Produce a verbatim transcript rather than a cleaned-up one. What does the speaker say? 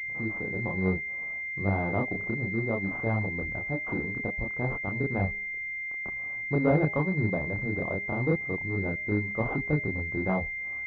chia sẻ đến mọi người. Và đó cũng chính là lý do vì sao mà mình đã phát triển cái tập podcast tám bếp này. Mình nói là có rất nhiều bạn đã theo dõi tám bếp và cũng như là team có feedback từ mình từ đầu.